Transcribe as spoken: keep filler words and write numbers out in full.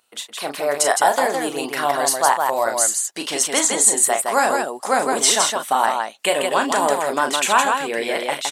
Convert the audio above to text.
compared to other leading commerce platforms, because businesses that grow, grow with Shopify. Get a one dollar per month trial period at